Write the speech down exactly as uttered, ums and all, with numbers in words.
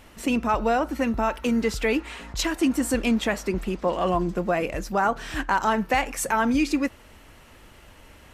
theme park world, the theme park industry, chatting to some interesting people along the way as well. Uh, I'm Bex. I'm usually with